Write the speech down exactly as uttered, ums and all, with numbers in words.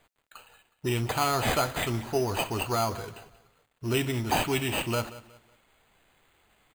The entire Saxon force was routed, leaving the Swedish left